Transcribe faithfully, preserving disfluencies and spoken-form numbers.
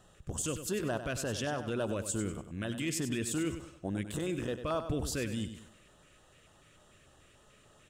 pour sortir la passagère de la voiture. Malgré ses blessures, on ne craindrait pas pour sa vie.